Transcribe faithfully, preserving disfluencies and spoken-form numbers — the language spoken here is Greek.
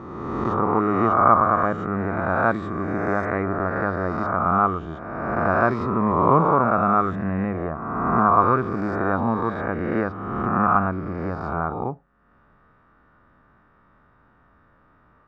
Άργηση των οδηγών φόρων κατανάλωση στην ενέργεια, με απαγόρευση του πληστηριασμού λόγω της κατοικίας και την επαναλειτουργία της ΑΓΟ.